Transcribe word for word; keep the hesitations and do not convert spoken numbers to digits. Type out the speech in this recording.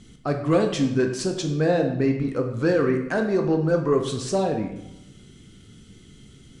I grant you that such a man may be a very amiable member of society.